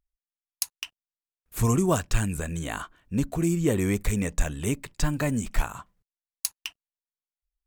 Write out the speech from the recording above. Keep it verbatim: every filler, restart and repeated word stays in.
Bũrũri wa Tanzania nĩ kũrĩ iria rĩũĩkaine ta Lake Tanganyika.